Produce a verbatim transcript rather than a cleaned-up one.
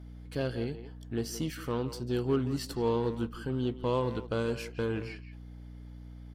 Carré, le Seafront déroule l'histoire du premier port de pêche belge.